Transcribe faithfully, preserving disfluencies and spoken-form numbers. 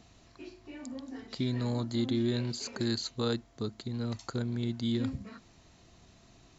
кино деревенская свадьба кинокомедия